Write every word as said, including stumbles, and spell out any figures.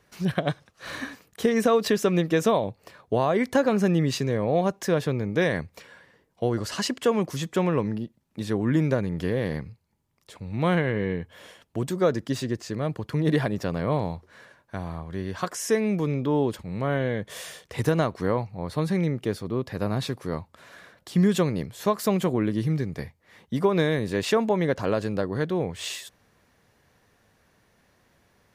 케이 사오칠삼님께서 와 일타 강사님이시네요. 하트 하셨는데 어 이거 사십 점을 구십 점을 넘기 이제 올린다는 게 정말 모두가 느끼시겠지만 보통 일이 아니잖아요. 아, 우리 학생분도 정말 대단하고요. 어, 선생님께서도 대단하시고요. 김유정님, 수학 성적 올리기 힘든데 이거는 이제 시험 범위가 달라진다고 해도 시...